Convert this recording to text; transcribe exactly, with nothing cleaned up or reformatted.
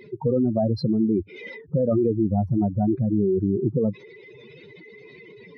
corona virus सम्बन्धी गैर अङ्ग्रेजी भाषामा जानकारीहरू उपलब्ध